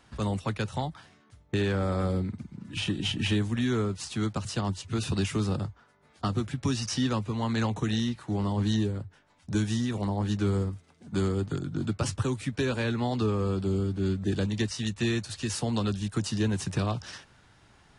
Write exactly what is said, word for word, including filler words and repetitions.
pendant trois quatre ans. Et euh, j'ai, j'ai voulu, euh, si tu veux, partir un petit peu sur des choses euh, un peu plus positives, un peu moins mélancoliques, où on a envie euh, de vivre, on a envie de de de, de, de pas se préoccuper réellement de, de de de la négativité, tout ce qui est sombre dans notre vie quotidienne, et cetera.